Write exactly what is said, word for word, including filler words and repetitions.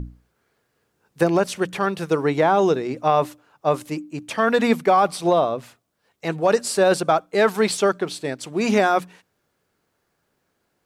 then let's return to the reality of, of the eternity of God's love and what it says about every circumstance. We have